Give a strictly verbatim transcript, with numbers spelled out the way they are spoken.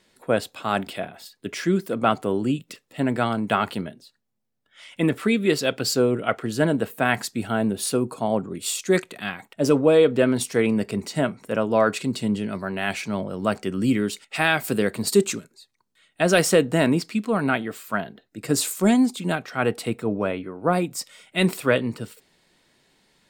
Quest podcast, the truth about the leaked Pentagon documents. In the previous episode, I presented the facts behind the so-called Restrict Act as a way of demonstrating the contempt that a large contingent of our national elected leaders have for their constituents. As I said then, these people are not your friend, because friends do not try to take away your rights and threaten to...